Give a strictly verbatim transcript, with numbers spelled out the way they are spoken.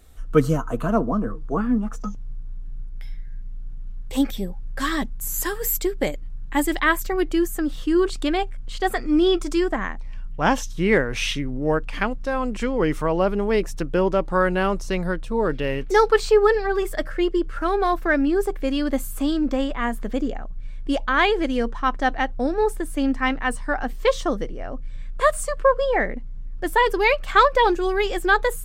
But yeah, I gotta wonder, what are next? Thank you. God, so stupid. As if Aster would do some huge gimmick. She doesn't need to do that. Last year, she wore Countdown jewelry for eleven weeks to build up her announcing her tour dates. No, but she wouldn't release a creepy promo for a music video the same day as the video. The I video popped up at almost the same time as her official video. That's super weird. Besides, wearing Countdown jewelry is not the